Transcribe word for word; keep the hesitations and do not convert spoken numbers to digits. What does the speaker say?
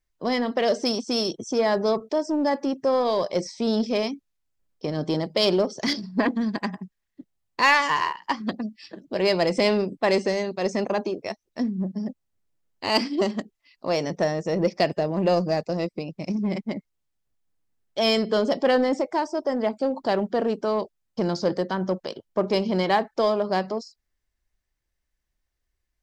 Bueno, pero si, si, si adoptas un gatito esfinge que no tiene pelos, ¡ah! Porque parecen, parecen, parecen ratitas. Bueno, entonces descartamos los gatos esfinge. Entonces, pero en ese caso tendrías que buscar un perrito que no suelte tanto pelo, porque en general todos los gatos